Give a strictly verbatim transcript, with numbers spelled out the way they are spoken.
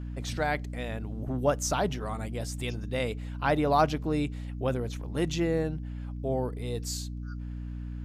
extract and what side you're on, I guess, at the end of the day. Ideologically, whether it's religion or it's